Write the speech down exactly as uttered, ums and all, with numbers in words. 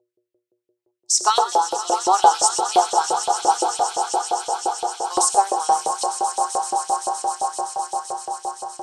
Spanda memoras Oscar Wilde.